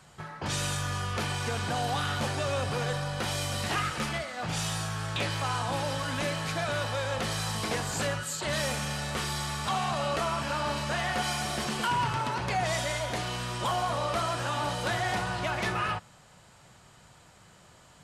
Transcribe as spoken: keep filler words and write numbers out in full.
You know I would, I am, if I only could. Yes, it's here, all or nothing. Oh, yeah, all or nothing. You hear my